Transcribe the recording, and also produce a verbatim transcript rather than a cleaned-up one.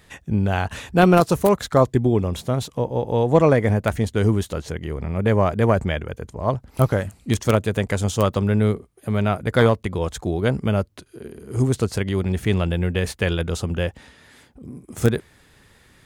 Nej. Nej, men alltså folk ska alltid bo någonstans och, och, och våra lägenheter finns då i huvudstadsregionen och det var, det var ett medvetet val. Okay. Just för att jag tänker som så att om det nu, jag menar, det kan ju alltid gå åt skogen, men att uh, huvudstadsregionen i Finland är nu det stället då som det, för det